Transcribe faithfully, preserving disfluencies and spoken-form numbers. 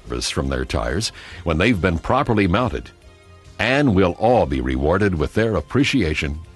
from their tires when they've been properly mounted. And we'll all be rewarded with their appreciation